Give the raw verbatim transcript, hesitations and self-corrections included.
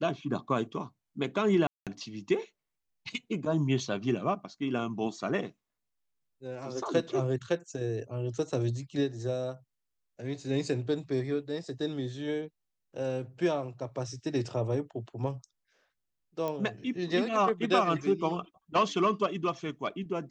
Là, je suis d'accord avec toi. Mais quand il a l'activité, il gagne mieux sa vie là-bas parce qu'il a un bon salaire. Euh, En C'est ça le retraite, en truc. retraite, c'est, en retraite, ça veut dire qu'il est déjà, à une, dans une certaine période, dans une certaine mesure, euh, plus en capacité de travailler proprement. Donc, Mais il, je il dirais qu'il va, peut il va peut-être rentrer revenir. comment? Donc, selon toi, il doit faire quoi? Il doit